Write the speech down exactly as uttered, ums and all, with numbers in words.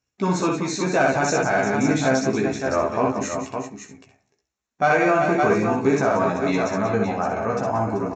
دون سولفیسیو در پس پرده می‌نشست و به اشتراک‌ها گوش می‌کرد. برای آنکه کوزیمو بتواند ریاضی‌ها به مقررات آن گروه